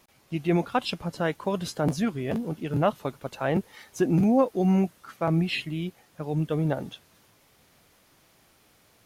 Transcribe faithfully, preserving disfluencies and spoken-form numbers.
Die Demokratische Partei Kurdistan-Syrien und ihre Nachfolgeparteien sind nur um Qamischli herum dominant.